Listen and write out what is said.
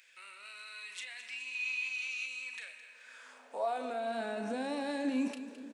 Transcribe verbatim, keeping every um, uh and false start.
جديد وما ذلك